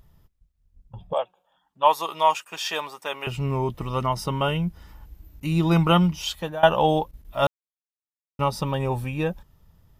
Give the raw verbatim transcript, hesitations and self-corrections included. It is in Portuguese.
Faz parte. Nós, nós crescemos até mesmo no útero da nossa mãe e lembramos-nos, se calhar, ou a nossa mãe ouvia,